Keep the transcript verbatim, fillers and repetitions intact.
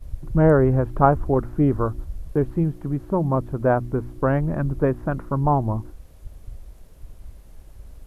Mary has typhoid fever. There seems to be so much of that this spring, and they sent for Mama.